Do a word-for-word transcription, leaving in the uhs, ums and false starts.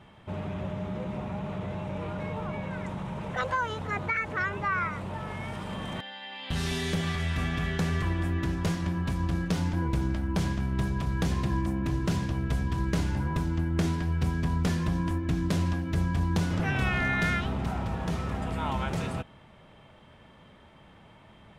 看到一个大长的。